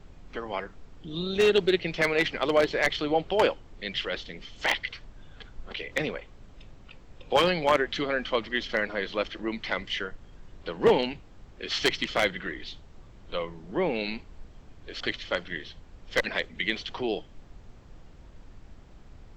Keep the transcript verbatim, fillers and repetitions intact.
pure water. Little bit of contamination, otherwise it actually won't boil. Interesting fact. Okay, anyway. Boiling water at two hundred twelve degrees Fahrenheit is left at room temperature. The room is sixty-five degrees. The room is sixty-five degrees Fahrenheit and begins to cool.